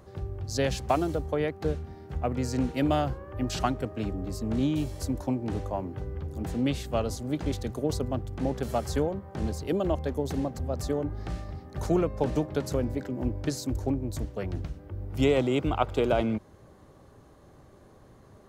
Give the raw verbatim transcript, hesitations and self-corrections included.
Sehr spannende Projekte, aber die sind immer im Schrank geblieben. Die sind nie zum Kunden gekommen. Und für mich war das wirklich die große Motivation und ist immer noch die große Motivation, coole Produkte zu entwickeln und bis zum Kunden zu bringen. Wir erleben aktuell einen